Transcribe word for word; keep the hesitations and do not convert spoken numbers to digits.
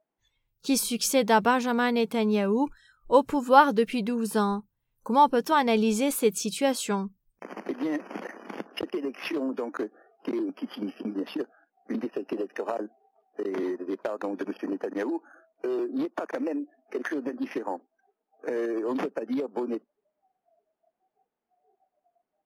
qui succède à Benjamin Netanyahou au pouvoir depuis douze ans. Comment peut-on analyser cette situation? Eh bien, cette élection, donc, qui, qui signifie bien sûr une défaite électorale et le départ donc, de M. Netanyahou, euh, n'est pas quand même quelque chose d'indifférent. Euh, on ne peut pas dire bon